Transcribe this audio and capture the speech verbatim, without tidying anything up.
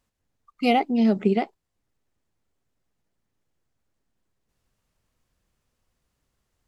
Nghe đấy, nghe hợp lý đấy.